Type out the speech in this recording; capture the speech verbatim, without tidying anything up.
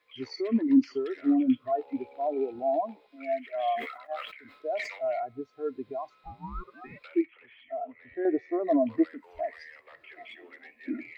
the sermon insert. I want to invite you to follow along, and um, I have to confess, uh, I just heard the gospel. I uh, prepared a sermon on different texts.